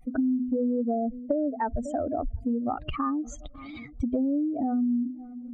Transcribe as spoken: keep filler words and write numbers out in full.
Welcome to the third episode of the podcast. Today, um,